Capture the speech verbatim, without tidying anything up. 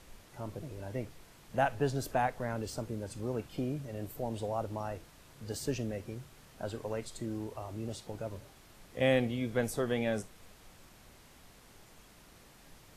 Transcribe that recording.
company. And I think that business background is something that's really key and informs a lot of my decision making as it relates to uh, municipal government. And you've been serving as